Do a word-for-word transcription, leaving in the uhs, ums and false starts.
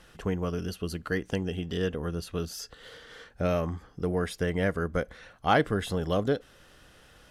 between whether this was a great thing that he did or this was um, the worst thing ever. But I personally loved it.